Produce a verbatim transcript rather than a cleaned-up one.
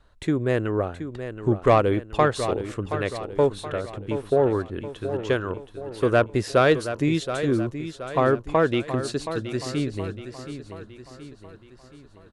Two men arrived, Two men arrived who brought a parcel from the next posta to be forwarded to the general, so that besides these two, our party consisted this evening.